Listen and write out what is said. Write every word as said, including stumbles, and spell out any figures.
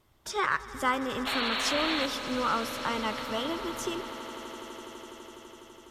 Seine Informationen nicht nur aus einer Quelle beziehen?